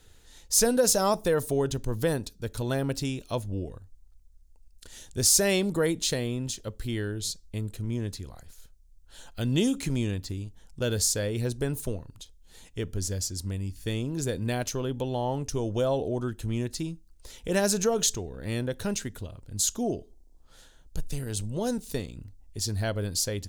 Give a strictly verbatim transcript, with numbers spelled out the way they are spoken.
Send us out, therefore, to prevent the calamity of war. The same great change appears in community life. A new community, let us say, has been formed. It possesses many things that naturally belong to a well-ordered community. It has a drugstore and a country club and school. But there is one thing its inhabitants say to